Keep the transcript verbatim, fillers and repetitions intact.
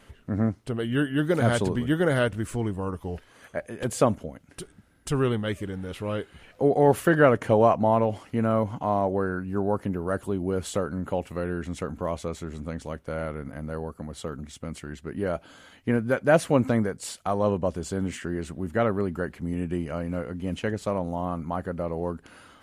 Mm-hmm. To make, you're you're going to have to be you're going to have to be fully vertical at, at some point to, to really make it in this, right? Or, or figure out a co-op model, you know, uh, where you're working directly with certain cultivators and certain processors and things like that, and, and they're working with certain dispensaries. But yeah, you know, that that's one thing that's I love about this industry is we've got a really great community. Uh, you know, again, check us out online, mica dot org.